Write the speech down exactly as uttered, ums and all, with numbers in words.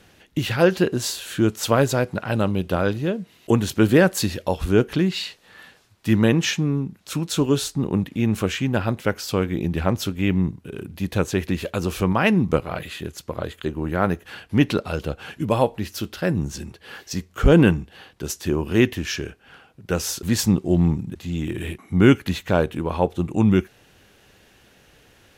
Ich halte es für zwei Seiten einer Medaille und es bewährt sich auch wirklich, die Menschen zuzurüsten und ihnen verschiedene Handwerkszeuge in die Hand zu geben, die tatsächlich, also für meinen Bereich, jetzt Bereich Gregorianik, Mittelalter, überhaupt nicht zu trennen sind. Sie können das Theoretische, das Wissen um die Möglichkeit überhaupt und Unmöglichkeit,